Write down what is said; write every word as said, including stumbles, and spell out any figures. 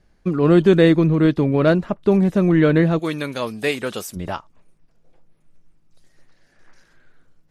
로널드 레이건호를 동원한 합동 해상훈련을 하고 있는 가운데 이뤄졌습니다.